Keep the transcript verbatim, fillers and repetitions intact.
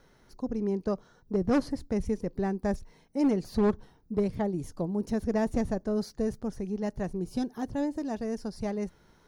Descubrimiento de dos especies de plantas en el sur de Jalisco. Muchas gracias a todos ustedes por seguir la transmisión a través de las redes sociales